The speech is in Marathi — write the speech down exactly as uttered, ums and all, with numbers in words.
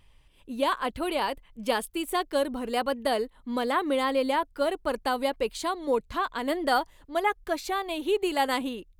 या आठवड्यात जास्तीचा कर भरल्याबद्दल मला मिळालेल्या कर परताव्यापेक्षा मोठा आनंद मला कशानेही दिला नाही.